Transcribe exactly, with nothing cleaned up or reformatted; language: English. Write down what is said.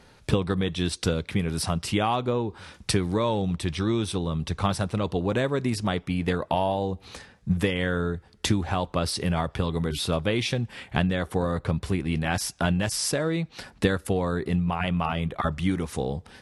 pilgrimages to Camino de Santiago, to Rome, to Jerusalem, to Constantinople, whatever these might be, they're all there to help us in our pilgrimage of salvation, and therefore are completely unnecessary, therefore, in my mind, are beautiful.